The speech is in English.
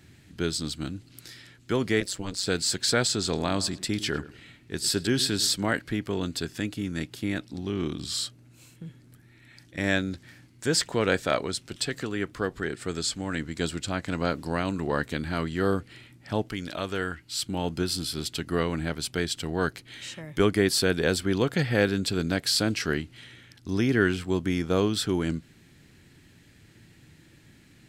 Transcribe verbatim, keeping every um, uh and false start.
businessman. Bill Gates once said, "Success is a lousy teacher. It seduces smart people into thinking they can't lose." And this quote I thought was particularly appropriate for this morning because we're talking about groundwork and how you're helping other small businesses to grow and have a space to work. Sure. Bill Gates said, "As we look ahead into the next century, leaders will be those who empower